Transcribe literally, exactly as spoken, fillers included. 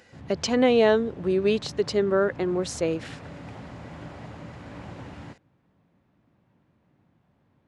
At ten A M, we reached the timber and were safe.